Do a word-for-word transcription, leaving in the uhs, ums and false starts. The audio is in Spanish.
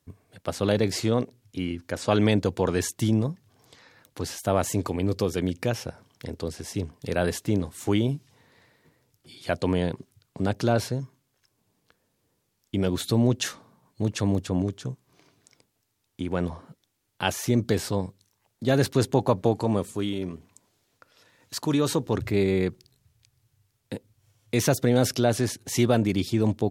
me pasó la dirección y casualmente o por destino, pues estaba a cinco minutos de mi casa. Entonces sí, era destino. Fui y ya tomé una clase y me gustó mucho, mucho, mucho, mucho. Y bueno, así empezó. Ya después, poco a poco, me fui... Es curioso porque esas primeras clases sí iban dirigidas un poco